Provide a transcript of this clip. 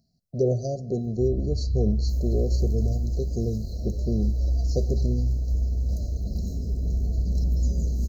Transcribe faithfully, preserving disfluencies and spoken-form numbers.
There have been various hints towards a romantic link between Secretary